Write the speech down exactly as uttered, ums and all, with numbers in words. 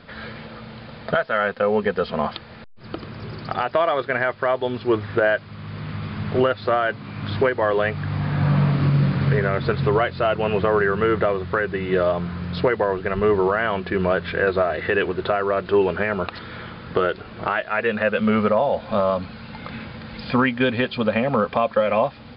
That's alright though, we'll get this one off. I thought I was going to have problems with that left side sway bar link. You know, since the right side one was already removed, I was afraid the um, sway bar was going to move around too much as I hit it with the tie rod tool and hammer. But I, I didn't have it move at all. Um, three good hits with the hammer, it popped right off.